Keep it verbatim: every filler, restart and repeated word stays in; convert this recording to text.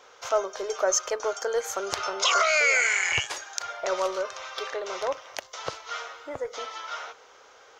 falou que ele quase quebrou o telefone de quando eu cheguei. É o alô. O que ele mandou? Isso aqui.